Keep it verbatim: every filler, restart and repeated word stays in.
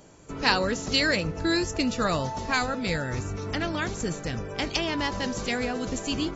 power steering, cruise control, power mirrors, an alarm system, an A M F M stereo with a C D